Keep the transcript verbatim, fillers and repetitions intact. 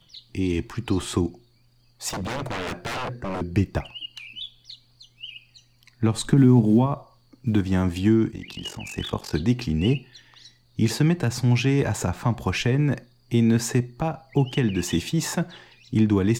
est plutôt sot, si bien qu'on l'appelle le bêta. Lorsque le roi devient vieux et qu'il sent ses forces décliner, il se met à songer à sa fin prochaine et ne sait pas auquel de ses fils il doit laisser